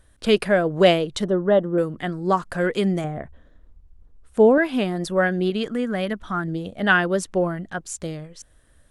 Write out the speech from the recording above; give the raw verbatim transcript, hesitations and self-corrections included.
Take her away to the Red Room and lock her in there." Four hands were immediately laid upon me, and I was borne upstairs.